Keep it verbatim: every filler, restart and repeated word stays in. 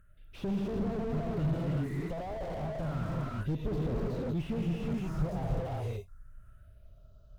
शंकरराव भक्तांचे तराळ हे पुस्तक विशेष आहे.